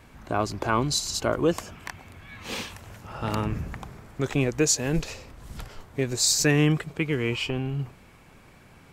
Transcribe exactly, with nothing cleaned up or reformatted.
thousand pounds to start with. Um, looking at this end, we have the same configuration.